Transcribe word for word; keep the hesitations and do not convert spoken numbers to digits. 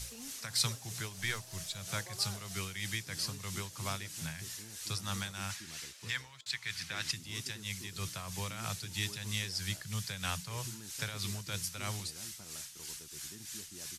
tak som kúpil biokurčatá. Keď som robil ryby, tak som robil kvalitné. To znamená, nemôžete, keď dáte dieťa niekde do tábora a to dieťa nie je zvyknuté na to, teraz mu dať zdravú